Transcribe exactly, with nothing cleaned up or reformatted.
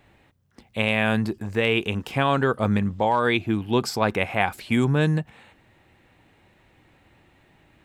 and they encounter a Minbari who looks like a half-human.